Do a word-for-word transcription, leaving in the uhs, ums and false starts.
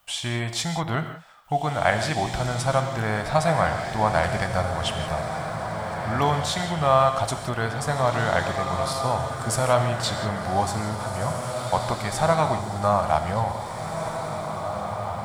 혹시 친구들 혹은 알지 못하는 사람들의 사생활 또한 알게 된다는 것입니다. 물론 친구나 가족들의 사생활을 알게 됨으로써 그 사람이 지금 무엇을 하며 어떻게 살아가고 있구나 라며